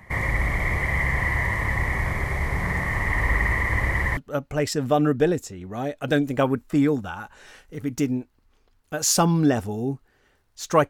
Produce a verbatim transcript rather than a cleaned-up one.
A place of vulnerability, right? I don't think I would feel that if it didn't, at some level, strike